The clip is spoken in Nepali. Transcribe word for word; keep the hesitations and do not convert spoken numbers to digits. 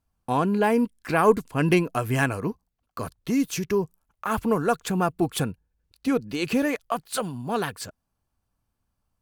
अनलाइन क्राउडफन्डिङ अभियानहरू कति छिटो आफ्नो लक्ष्यमा पुग्छन् त्यो देखेरै अचम्म लाग्छ।